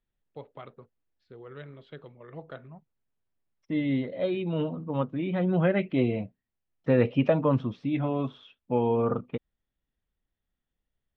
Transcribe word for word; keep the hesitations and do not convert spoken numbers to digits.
posparto. Se vuelven, no sé, como locas, ¿no? Sí, hay, mu- como te dije, hay mujeres que se desquitan con sus hijos porque